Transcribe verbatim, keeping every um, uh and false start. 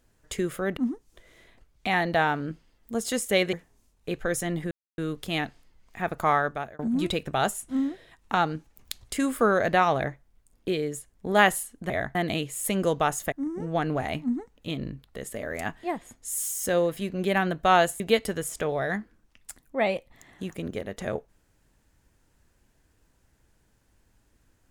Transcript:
Twofer. Mm-hmm. And um, let's just say that a person who, who can't have a car, but mm-hmm. you take the bus. Mm-hmm. Um, two for a dollar is less there than a single bus fare mm-hmm. one way mm-hmm. in this area. Yes. So if you can get on the bus, you get to the store. Right. You can get a tote.